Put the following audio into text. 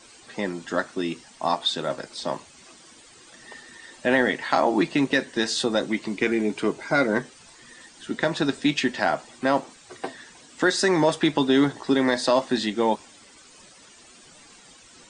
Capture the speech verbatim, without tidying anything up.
pin directly opposite of it. So at any rate, how we can get this so that we can get it into a pattern is we come to the feature tab. Now, first thing most people do, including myself, is you go